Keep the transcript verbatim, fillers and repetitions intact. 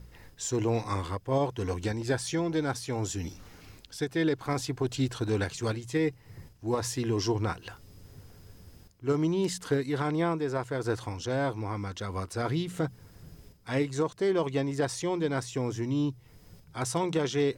selon un rapport de l'Organisation des Nations Unies. C'étaient les principaux titres de l'actualité. Voici le journal. Le ministre iranien des Affaires étrangères, Mohammad Javad Zarif, a exhorté l'Organisation des Nations Unies à s'engager